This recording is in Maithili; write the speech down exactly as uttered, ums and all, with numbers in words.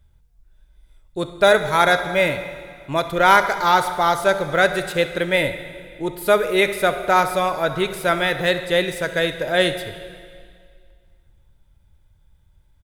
उत्तर भारतमे, मथुराक आसपासक ब्रज क्षेत्रमे, उत्सव एक सप्ताहसँ अधिक समय धरि चलि सकैत अछि।